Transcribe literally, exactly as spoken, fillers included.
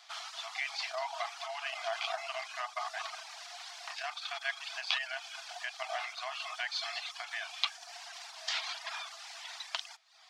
So geht sie auch am Tode in einen anderen Körper ein. Die selbstverwirklichte Seele wird von einem solchen Wechsel nicht verwehrt.